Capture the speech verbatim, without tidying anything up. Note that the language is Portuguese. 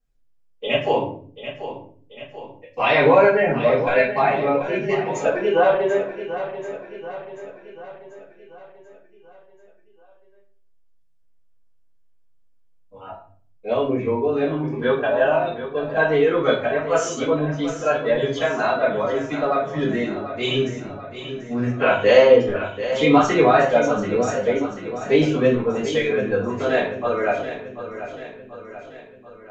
É, pô, é, pô, é, pô. Pai agora, né? Pai Agora o cara agora, é né? pai, Agora o agora cara é tem pai, agora tem responsabilidade, né? responsabilidade, responsabilidade, responsabilidade, responsabilidade, responsabilidade, responsabilidade, né? Ah, não, no jogo eu lembro Não, muito no bem, o jogo eu cara lembro muito era bem, o cara era pancadeiro, velho. O cara ia pra pancadeiro, velho. O cima, cara não ia tinha pra cima, estratégia, não não tinha tinha nada. Agora ele estratégia, fica nada. lá com o Agora filho ele fica dele. lá com o filho dele. Pense, usa Pense, estratégia. Achei estratégia. massa demais, cara, Achei essa massa mudança. É demais, bem, essa mudança. É bem isso mesmo quando a gente bem isso chega na mesmo vida quando a gente adulta, chega né? na vida Fala a adulta, verdade. né? Fala a verdade, né? Fala a verdade, né? Fala a verdade.